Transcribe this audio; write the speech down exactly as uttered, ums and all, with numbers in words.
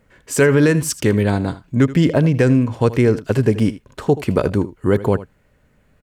surveillance ꯀꯦꯃꯦꯔꯥꯅ ꯅꯨꯄꯤ ꯑꯅꯤꯗꯪ hotel ꯑꯗꯨꯗꯒꯤ ꯊꯣꯛꯈꯤꯕ ꯑꯗꯨ ꯔꯦꯀꯣꯔꯗ